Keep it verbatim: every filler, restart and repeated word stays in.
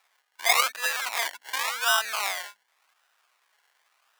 Make it up,